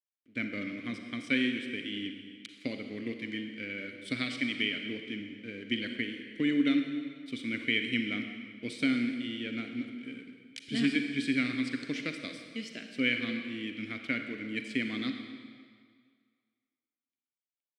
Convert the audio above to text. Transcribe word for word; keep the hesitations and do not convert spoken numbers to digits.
den bönen. Han, han säger just det i Fader vår, låt din vil, eh, så här ska ni be, låt din eh, vilja ske på jorden så som den sker i himlen. Och sen i eh, precis, precis när han ska korsfästas så är han i den här trädgården i Getsemane.